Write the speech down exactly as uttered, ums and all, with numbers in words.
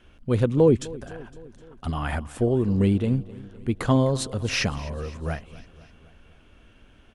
We had loitered there, and I had fallen reading because of a shower of rain.